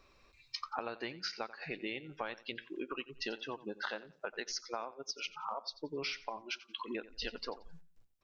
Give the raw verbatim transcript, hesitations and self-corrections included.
Allerdings lag Hellen weitgehend vom übrigen Territorium getrennt als Exklave zwischen habsburgisch-spanisch kontrollierten Territorien.